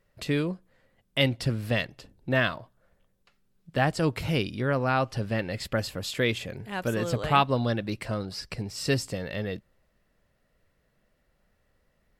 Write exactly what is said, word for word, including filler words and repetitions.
to and to vent. Now, that's okay. You're allowed to vent and express frustration. Absolutely. But it's a problem when it becomes consistent and it